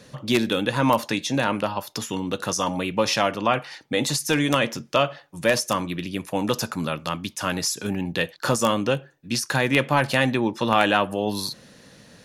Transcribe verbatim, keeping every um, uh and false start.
geri döndü. Hem hafta içinde hem de hafta sonunda kazanmayı başardılar. Manchester United da West Ham gibi ligin formda takımlarından bir tanesi önünde kazandı. Biz kaydı yaparken Liverpool hala Wolves